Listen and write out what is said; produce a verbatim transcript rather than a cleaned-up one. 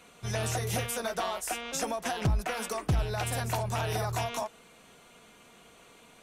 Let me shake hips in the dance. Je m'appelle man, Ben's got gal like ten phone party, I can't come.